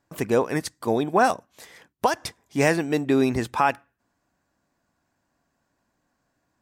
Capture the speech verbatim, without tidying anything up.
month ago, and it's going well. But he hasn't been doing his podcast